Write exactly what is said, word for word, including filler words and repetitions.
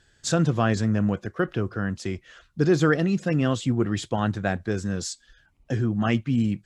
incentivizing them with the cryptocurrency. But is there anything else you would respond to that business who might be